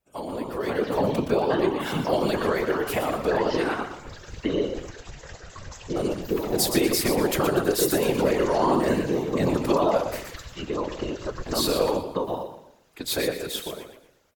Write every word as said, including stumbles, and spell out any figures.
Only greater culpability, only greater accountability. It speaks, he'll return to this theme later on in, in the book. And so, I could say it this way.